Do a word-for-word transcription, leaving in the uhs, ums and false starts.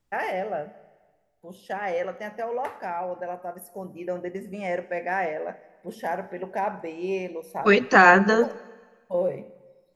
A ela, puxar ela, tem até o local onde ela estava escondida, onde eles vieram pegar ela, puxaram pelo cabelo, sabe? Coitada. Foi.